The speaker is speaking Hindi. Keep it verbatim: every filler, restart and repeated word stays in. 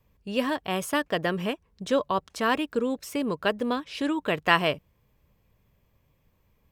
यह ऐसा कदम है जो औपचारिक रूप से मुकदमा शुरू करता है।